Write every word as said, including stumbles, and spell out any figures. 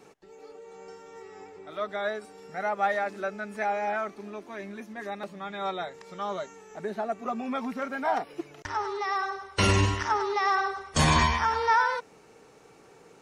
Hello guys, मेरा भाई आज लंदन से आया है और तुम लोग को इंग्लिश में गाना सुनाने वाला है। सुनाओ भाई। अबे साला पूरा मुंह में घुसेड़ देना। oh no, oh no, oh no।